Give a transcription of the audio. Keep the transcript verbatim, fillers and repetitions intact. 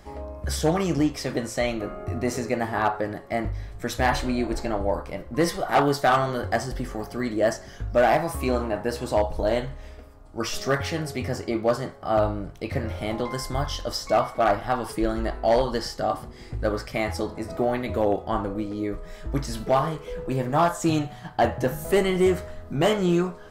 So many leaks have been saying that this is going to happen, and for Smash Wii U it's going to work. And this I was found on the S S P for three D S, but I have a feeling that this was all planned. Restrictions because it wasn't, um, it couldn't handle this much of stuff, but I have a feeling that all of this stuff that was canceled is going to go on the Wii U, which is why we have not seen a definitive menu